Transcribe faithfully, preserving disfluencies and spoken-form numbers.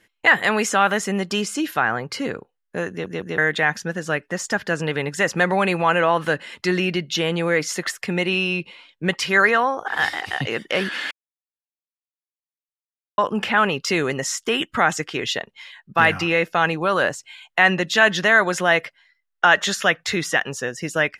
Yeah, and we saw this in the D C filing, too. Uh, the, the, the, Jack Smith is like, this stuff doesn't even exist. Remember when he wanted all the deleted January sixth committee material? Uh, uh, Fulton County, too, in the state prosecution by yeah. D A Fani Willis. And the judge there was like, uh, just like two sentences. He's like,